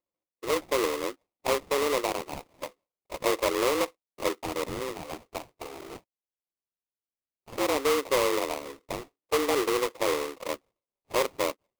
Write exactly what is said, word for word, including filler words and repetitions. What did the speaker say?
Non comune è il comune da ragazzo, non comune è il parolino da stazione. Era dunque una volta un bambino qualunque, forse